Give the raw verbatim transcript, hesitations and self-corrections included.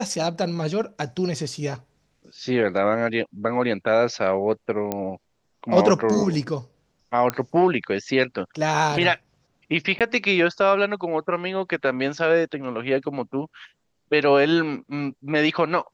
se adaptan mayor a tu necesidad, Sí, ¿verdad? Van, ori- van orientadas a otro, a como a otro otro, público. a otro público, es cierto. Claro. Mira, y fíjate que yo estaba hablando con otro amigo que también sabe de tecnología como tú, pero él mm, me dijo, no.